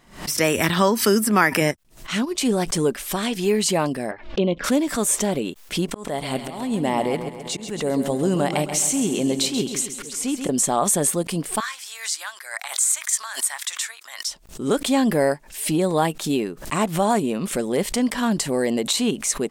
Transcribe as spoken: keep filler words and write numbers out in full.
Stay at Whole Foods Market. How would you like to look five years younger? In a clinical study, people that had volume added with Juvederm Voluma X C in the cheeks perceived themselves as looking five years younger at six months after treatment. Look younger, feel like you. Add volume for lift and contour in the cheeks with